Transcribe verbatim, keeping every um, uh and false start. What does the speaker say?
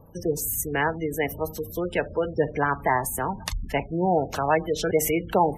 de ciment, des infrastructures, qu'il n'y a pas de plantation. Fait que nous, on travaille déjà d'essayer de